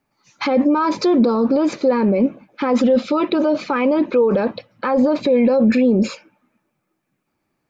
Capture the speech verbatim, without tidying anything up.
Headmaster Douglas Fleming has referred to the final product as the Field of Dreams.